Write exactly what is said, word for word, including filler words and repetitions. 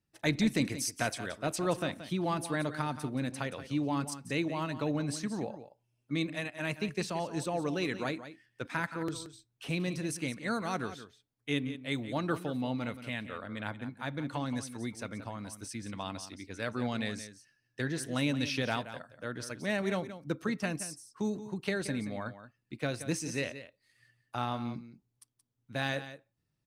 I do think it's that's real. That's a real thing. He wants Randall Cobb to win a title. He wants, they want to go win the Super Bowl. I mean, and, and I think this all is all related, right? The Packers came into this game. Aaron Rodgers, in a wonderful moment of candor. I mean, I've been I've been calling this for weeks. I've been calling this the season of honesty, because everyone is, they're just laying the shit out there. They're just like, man, we don't, the pretense, who who cares anymore? Because this is it. Um, that